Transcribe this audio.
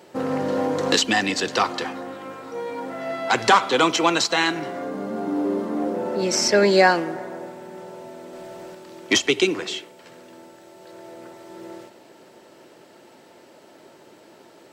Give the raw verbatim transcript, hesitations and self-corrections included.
This man needs a doctor. A doctor, don't you understand? He's so young. You speak English?